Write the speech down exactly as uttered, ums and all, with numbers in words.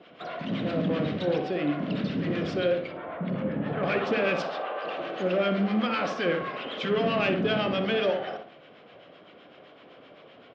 By fourteen. It's a dry test with a massive drive down the middle.